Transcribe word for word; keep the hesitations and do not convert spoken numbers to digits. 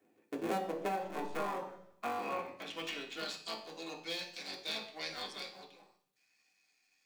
Is that the festival song? Um, I just want you to dress up a little bit, and at that point, I was like, hold on.